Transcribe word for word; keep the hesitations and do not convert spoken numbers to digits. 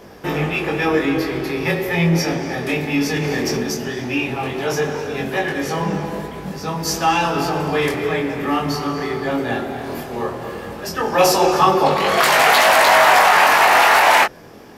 Unique ability to, to hit things and, and make music. It's a mystery to me how he does it. He invented his own, his own style, his own way of playing the drums. Nobody had done that before. Mister Russell Kunkel.